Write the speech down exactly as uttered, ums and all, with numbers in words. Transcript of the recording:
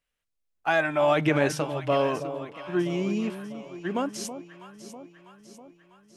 I don't know. I give myself about three, three months.